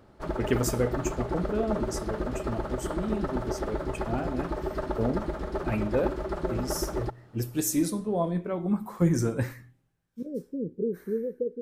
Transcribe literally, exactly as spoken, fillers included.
Porque você vai continuar comprando, você vai continuar consumindo, você vai continuar, né? Então, ainda eles, eles precisam do homem para alguma coisa, né? Sim, sim, precisa ser